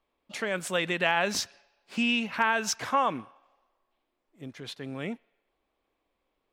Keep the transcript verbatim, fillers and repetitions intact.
translated as, he has come. Interestingly,